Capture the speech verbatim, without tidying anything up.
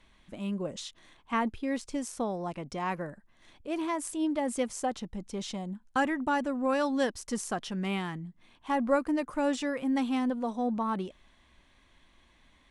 anguish had pierced his soul like a dagger. It had seemed as if such a petition, uttered by the royal lips to such a man, had broken the crozier in the hand of the whole body.